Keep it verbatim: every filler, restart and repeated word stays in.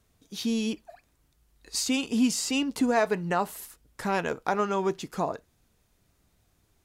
he, see, he seemed to have enough kind of, I don't know what you call it,